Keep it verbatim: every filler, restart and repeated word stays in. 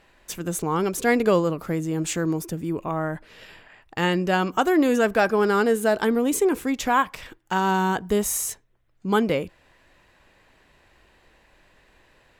for this long. I'm starting to go a little crazy. I'm sure most of you are. And um, other news I've got going on is that I'm releasing a free track uh, this Monday.